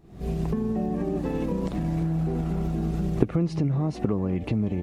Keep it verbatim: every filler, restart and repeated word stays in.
The Princeton Hospital Aid Committee